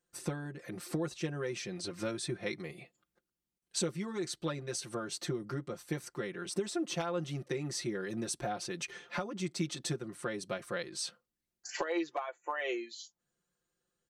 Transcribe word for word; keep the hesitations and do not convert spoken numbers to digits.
third, and fourth generations of those who hate me. So if you were to explain this verse to a group of fifth graders, there's some challenging things here in this passage. How would you teach it to them phrase by phrase? Phrase by phrase,